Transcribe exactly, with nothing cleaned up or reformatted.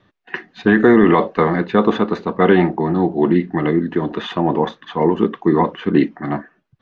Seega ei ole üllatav, et seadus sätestab äriühingu nõukogu liikmele üldjoontes samad vastutuse alused kui juhatuse liikmele.